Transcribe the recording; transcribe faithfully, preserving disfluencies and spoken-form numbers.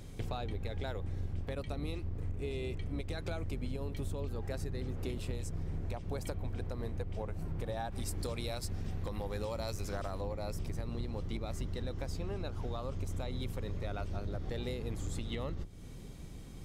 me queda claro. Pero también eh, me queda claro que Beyond Two Souls, lo que hace David Cage es que apuesta completamente por crear historias conmovedoras, desgarradoras, que sean muy emotivas y que le ocasionen al jugador que está ahí frente a la, a la tele en su sillón